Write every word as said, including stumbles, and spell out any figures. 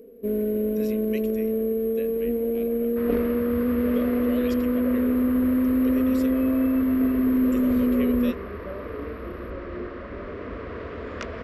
Does he dictate the individual? I don't know. But regardless, keep up your what they do say. And I'm okay with it.